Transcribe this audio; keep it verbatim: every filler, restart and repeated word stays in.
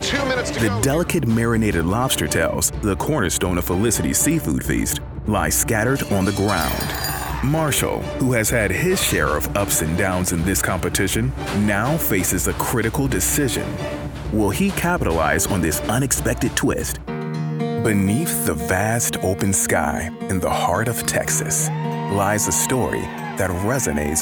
Two minutes to the go. Delicate marinated lobster tails, the cornerstone of Felicity's seafood feast, lie scattered on the ground. Marshall, who has had his share of ups and downs in this competition, now faces a critical decision. Will he capitalize on this unexpected twist? Beneath the vast open sky in the heart of Texas lies a story that resonates